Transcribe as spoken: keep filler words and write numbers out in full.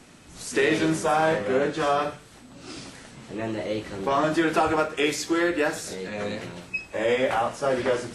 Stays inside. Good job. And then the A comes. Volunteer to talk about the A squared. Yes. A, A outside. You guys.